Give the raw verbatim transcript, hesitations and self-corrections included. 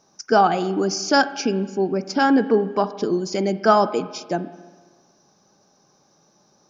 Skye was searching for returnable bottles in a garbage dump.